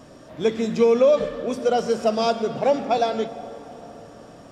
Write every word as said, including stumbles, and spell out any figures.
लेकिन जो लोग उस तरह से समाज में भ्रम फैलाने